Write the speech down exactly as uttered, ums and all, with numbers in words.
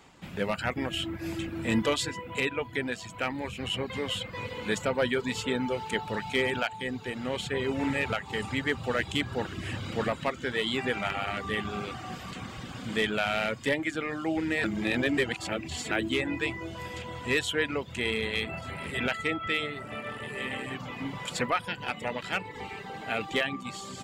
de bajarnos. Entonces es lo que necesitamos nosotros. Le estaba yo diciendo que por qué la gente no se une, la que vive por aquí, por, por la parte de allí de la del de la Tianguis de los Lunes, en el de Allende. Eso es lo que la gente eh, se baja a trabajar al Tianguis.